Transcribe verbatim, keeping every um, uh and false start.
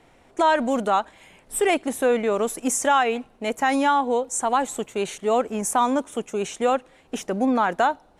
Burada sürekli söylüyoruz, İsrail, Netanyahu savaş suçu işliyor, insanlık suçu işliyor. İşte bunlar da